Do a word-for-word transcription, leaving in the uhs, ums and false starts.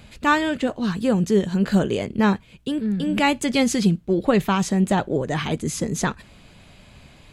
大家就觉得哇，叶永志很可怜，那应、嗯、应该这件事情不会发生在我的孩子身上。